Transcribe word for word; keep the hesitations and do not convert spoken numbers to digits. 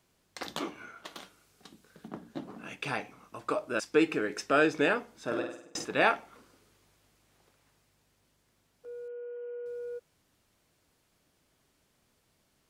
Okay, I've got the speaker exposed now, so let's test it out.